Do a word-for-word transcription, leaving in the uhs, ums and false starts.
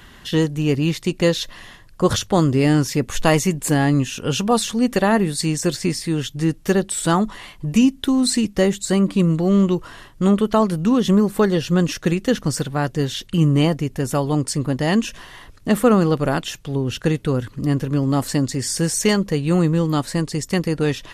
diarísticas, correspondência, postais e desenhos, esboços literários e exercícios de tradução, ditos e textos em quimbundo, num total de duas mil folhas manuscritas, conservadas inéditas ao longo de cinquenta anos, foram elaborados pelo escritor entre mil novecentos e sessenta e um e mil novecentos e setenta e dois.